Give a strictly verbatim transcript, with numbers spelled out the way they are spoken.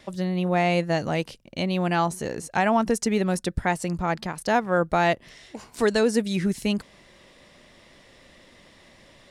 in any way that like anyone else is. I don't want this to be the most depressing podcast ever, but for those of you who think